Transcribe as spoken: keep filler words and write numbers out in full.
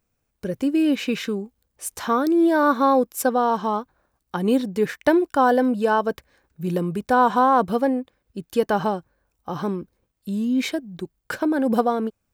प्रतिवेशिषु स्थानीयाः उत्सवाः अनिर्दिष्टं कालं यावत् विलम्बिताः अभवन् इत्यतः अहम् ईषत् दुःखम् अनुभवामि।